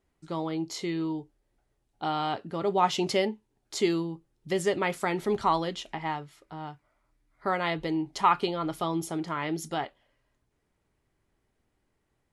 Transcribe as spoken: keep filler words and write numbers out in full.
going to uh, go to Washington to visit my friend from college. I have, uh, her and I have been talking on the phone sometimes, but